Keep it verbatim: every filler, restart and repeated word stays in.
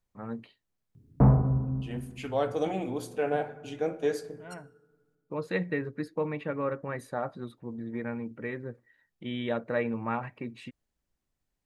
Ah, que- De futebol é toda uma indústria, né? Gigantesca. ah, com certeza, principalmente agora com as SAFs, os clubes virando empresa e atraindo marketing.